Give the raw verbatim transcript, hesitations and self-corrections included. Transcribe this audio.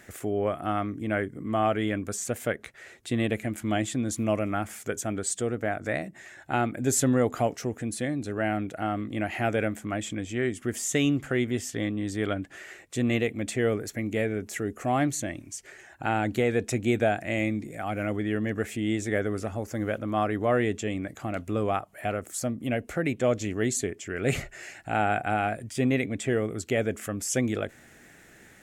For, um, you know, Māori and Pacific genetic information, there's not enough that's understood about that. Um, there's some real cultural concerns around, um, you know, how that information is used. We've seen previously in New Zealand genetic material that's been gathered through crime scenes, uh, gathered together, and I don't know whether you remember a few years ago, there was a whole thing about the Māori warrior gene that kind of blew up out of some, you know, pretty dodgy research, really. Uh, uh, genetic material that was gathered from singular